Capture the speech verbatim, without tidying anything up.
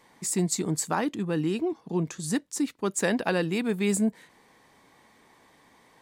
sind sie uns weit überlegen. Rund siebzig Prozent aller Lebewesen